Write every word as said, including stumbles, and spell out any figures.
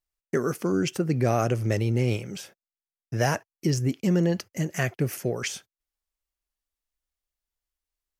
It refers to the God of many names. That is the immanent and active force.